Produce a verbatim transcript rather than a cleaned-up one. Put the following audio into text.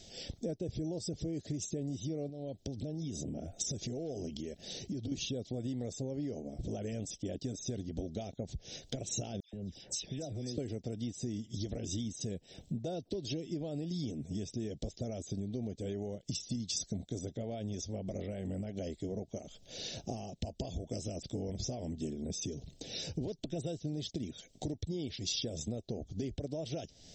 Это философы христианизированного платонизма, софиологи, идущие от Владимира Соловьева, Флоренский, отец Сергий Булгаков, Корсавин, связанные с той же традицией евразийцы, да тот же Иван Ильин, если постараться не думать о его истерическом казаковании с воображаемой нагайкой в руках, а папаху казацкую он в самом деле носил. Вот показательный штрих, крупнейший сейчас знаток, да и продолжать